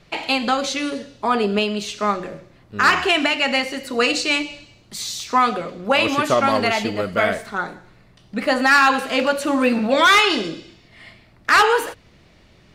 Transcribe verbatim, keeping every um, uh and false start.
And those shoes only made me stronger. Mm. I came back at that situation stronger, way oh, more stronger than I did the back. first time. Because now I was able to rewind. I was